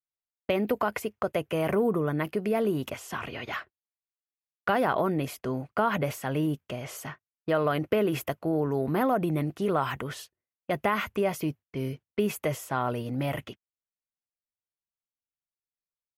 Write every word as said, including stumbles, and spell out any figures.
Pentukaksikko tekee ruudulla näkyviä liikesarjoja. Kaja onnistuu kahdessa liikkeessä, jolloin pelistä kuuluu melodinen kilahdus ja tähtiä syttyy pistesaaliin merkiksi.